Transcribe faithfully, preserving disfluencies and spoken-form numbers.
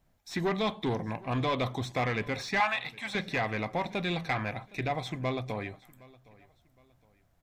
Si guardò attorno, andò ad accostare le persiane e chiuse a chiave la porta della camera, che dava sul ballatoio.